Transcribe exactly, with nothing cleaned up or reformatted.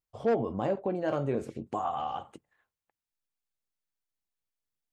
ホーム真横に並んでるんですよ。バーって。